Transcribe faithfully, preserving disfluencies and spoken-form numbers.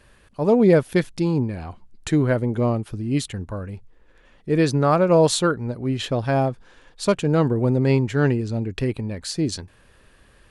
Although we have fifteen now, two having gone for the Eastern party, it is not at all certain that we shall have such a number when the main journey is undertaken next season.